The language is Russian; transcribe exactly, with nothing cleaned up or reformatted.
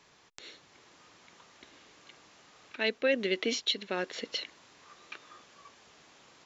ipad две тысячи двадцать